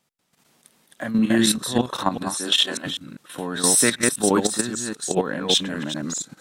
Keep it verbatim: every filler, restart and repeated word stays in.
A musical composition for six voices or instruments.